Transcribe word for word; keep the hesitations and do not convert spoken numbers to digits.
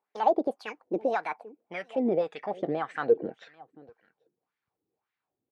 Il avait été question de plusieurs dates, mais aucune n'avait été confirmée en fin de compte.